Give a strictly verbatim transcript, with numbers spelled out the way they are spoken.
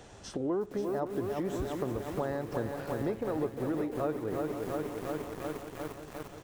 slurping out the juices from the plant and making it look really ugly.